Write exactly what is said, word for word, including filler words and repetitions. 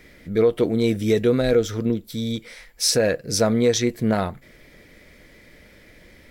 Bylo to u něj vědomé rozhodnutí se zaměřit na